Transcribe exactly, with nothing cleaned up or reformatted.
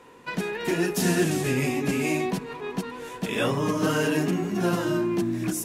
Götür beni yollarında